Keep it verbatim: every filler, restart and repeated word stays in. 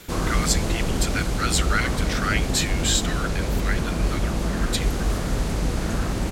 causing people to then resurrect and trying to start and find another quarantine room.